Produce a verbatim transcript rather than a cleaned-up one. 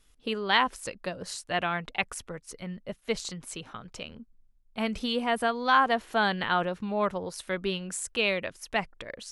He laughs at ghosts that aren't experts in efficiency hunting. And he has a lot of fun out of mortals for being scared of specters.